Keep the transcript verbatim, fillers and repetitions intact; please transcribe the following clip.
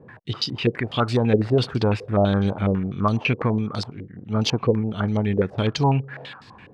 Ich ich hätte gefragt, wie analysierst du das? Weil, ähm, manche kommen also, manche kommen einmal in der Zeitung